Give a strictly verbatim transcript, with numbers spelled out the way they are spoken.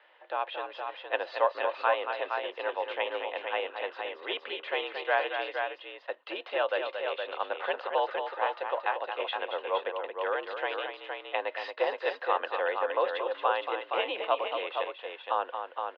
options, an assortment of high-intensity interval training and high-intensity repeat training strategies, a detailed education on the principles and practical application of aerobic endurance training, and extensive commentary, the most you will find in any publication on